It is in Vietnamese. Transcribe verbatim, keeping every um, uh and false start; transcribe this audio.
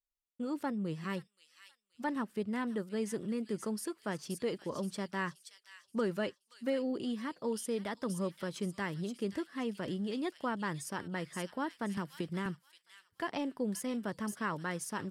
Ngữ văn mười hai. Văn học Việt Nam được gây dựng nên từ công sức và trí tuệ của ông cha ta. Bởi vậy, vê u i hát o xê đã tổng hợp và truyền tải những kiến thức hay và ý nghĩa nhất qua bản soạn bài khái quát văn học Việt Nam. Các em cùng xem và tham khảo bài soạn